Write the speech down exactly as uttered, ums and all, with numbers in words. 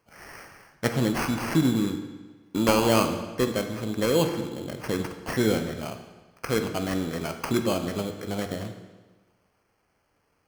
Jeg kan ikke sige filmlageren, den der ligesom laver filmen, altså instruktøren, eller kameramanden, eller klipperen, eller, eller hvad det er.